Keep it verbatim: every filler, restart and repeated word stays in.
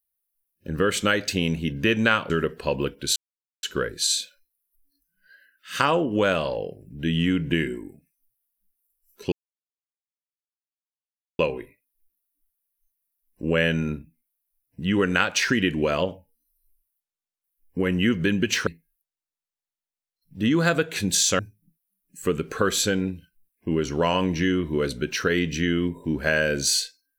In verse nineteen, he did not do to public disgrace. How well do you do, Chloe, when you are not treated well, when you've been betrayed? Do you have a concern for the person who has wronged you, who has betrayed you, who has